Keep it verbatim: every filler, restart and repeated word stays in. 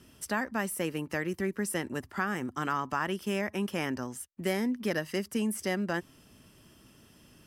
Start by saving thirty-three percent with Prime on all body care and candles. Then get a fifteen stem bun.